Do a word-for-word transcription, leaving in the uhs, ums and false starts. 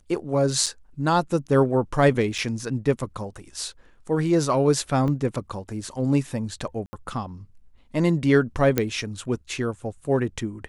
It was not that there were privations and difficulties, for he has always found difficulties only things to overcome, and endured privations with cheerful fortitude.